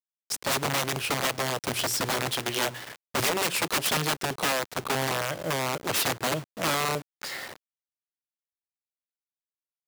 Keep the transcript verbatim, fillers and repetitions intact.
Stado ma większą wadę, o tym wszyscy wiemy, czyli że rynek szuka wszędzie tylko, tylko e, u siebie. E,